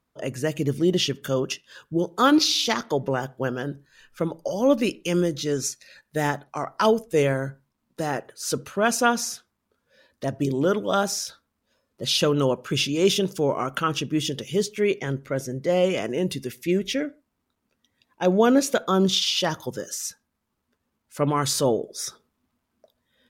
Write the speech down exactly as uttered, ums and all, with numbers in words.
executive leadership coach, will unshackle Black women from all of the images that are out there that suppress us, that belittle us, that show no appreciation for our contribution to history and present day and into the future. I want us to unshackle this from our souls.